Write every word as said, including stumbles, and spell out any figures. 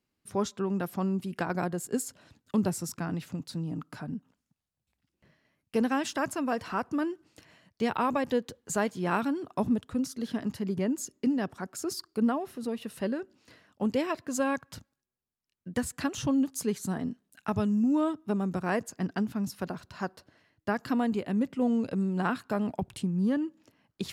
Vorstellung davon, wie gaga das ist und dass es gar nicht funktionieren kann. Generalstaatsanwalt Hartmann, der arbeitet seit Jahren auch mit künstlicher Intelligenz in der Praxis, genau für solche Fälle. Und der hat gesagt, das kann schon nützlich sein, aber nur, wenn man bereits einen Anfangsverdacht hat. Da kann man die Ermittlungen im Nachgang optimieren. Ich